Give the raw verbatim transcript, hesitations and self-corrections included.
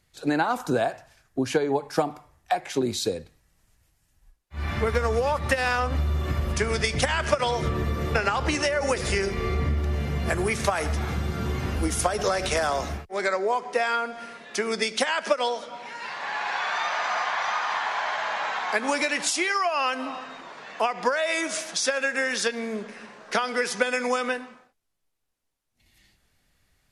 And then after that, we'll show you what Trump actually said. We're going to walk down to the Capitol, and I'll be there with you, and we fight. We fight like hell. We're going to walk down to the Capitol, and we're going to cheer on our brave senators and congressmen and women.